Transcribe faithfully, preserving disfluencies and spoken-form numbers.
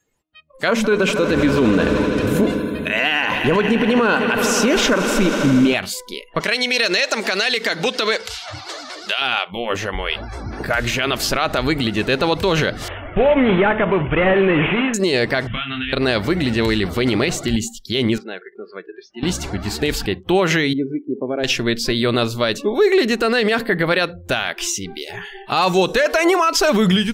Кажется, что это что-то безумное. Фу. Э, я вот не понимаю, а все шорцы мерзкие? По крайней мере, на этом канале как будто бы... Да, боже мой. Как же она всрато выглядит. Это вот тоже... Помню, якобы в реальной жизни, как бы она, наверное, выглядела или в аниме-стилистике, я не знаю, как назвать эту стилистику, диснеевской тоже язык не поворачивается ее назвать. Выглядит она, мягко говоря, так себе. А вот эта анимация выглядит